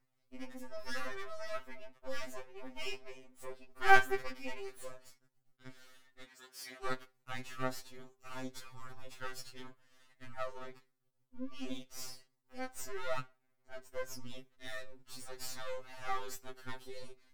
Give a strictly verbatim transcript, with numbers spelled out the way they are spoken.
He was in the valley of laughing and blazing, and hate me, for he grabs the competing foot. And he's like, see, look, I trust you, I totally trust you. And I was like, neat, that's, uh, that's, that's neat. And she's like, so, how's the cookie?